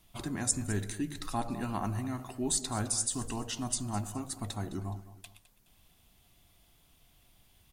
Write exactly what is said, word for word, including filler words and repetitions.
Nach dem Ersten Weltkrieg traten ihre Anhänger großteils zur Deutschnationalen Volkspartei über.